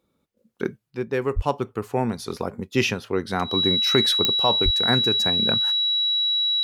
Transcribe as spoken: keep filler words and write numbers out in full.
they were public performances, like magicians, for example, doing tricks for the public to entertain them.